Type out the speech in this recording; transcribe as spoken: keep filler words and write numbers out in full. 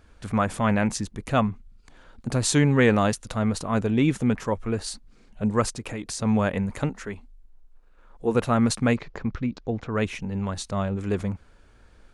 of my finances become, that I soon realised that I must either leave the metropolis and rusticate somewhere in the country, or that I must make a complete alteration in my style of living.